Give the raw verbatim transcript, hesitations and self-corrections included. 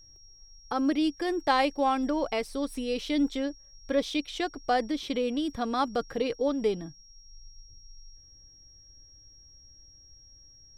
American taekwondo association च, प्रशिक्षक पद श्रेणी थमां बक्खरे होंदे न।